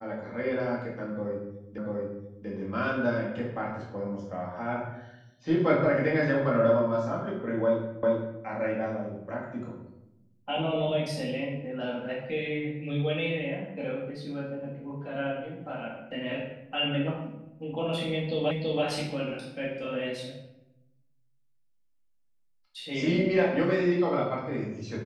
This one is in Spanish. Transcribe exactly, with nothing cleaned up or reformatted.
a la carrera, qué tanto hay, tanto hay de demanda, en qué partes podemos trabajar. Sí, para, para que tengas ya un panorama más amplio, pero igual, igual arraigado a lo práctico. Ah, no, no, excelente. La verdad es que es muy buena idea. Creo que sí voy a tener que buscar a alguien para tener al menos un conocimiento básico básico al respecto de eso. Sí, Sí, mira, yo me dedico a la parte de fisioterapia.